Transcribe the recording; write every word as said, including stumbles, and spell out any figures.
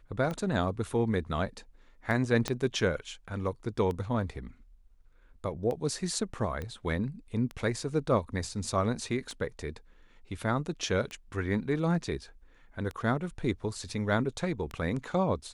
About an hour before midnight, Hans entered the church and locked the door behind him. But what was his surprise when, in place of the darkness and silence he expected, he found the church brilliantly lighted, and a crowd of people sitting round a table playing cards.